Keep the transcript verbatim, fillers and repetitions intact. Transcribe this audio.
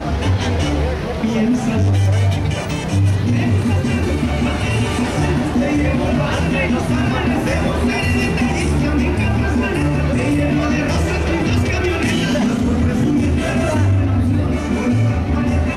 Piensas, te llevo parte y nos amanecemos y a mi casa te llevo de rosas con las camionetas, por presumir verdad.